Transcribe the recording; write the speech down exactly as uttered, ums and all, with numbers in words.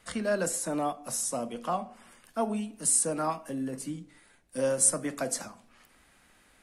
خلال السنة السابقة أو السنة التي سبقتها.